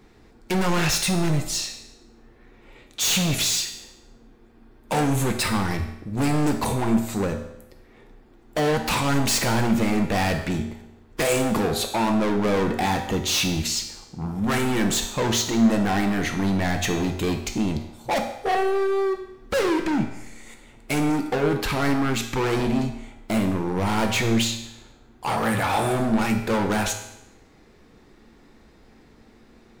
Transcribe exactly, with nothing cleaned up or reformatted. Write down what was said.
in the last two minutes. Chiefs, overtime, win the coin flip. All-time Scotty Van Bad beat. Bengals on the road at the Chiefs. Rams hosting the Niners rematch of Week eighteen. Ho, ho, baby! And the old-timers Brady and Rodgers are at home like the rest.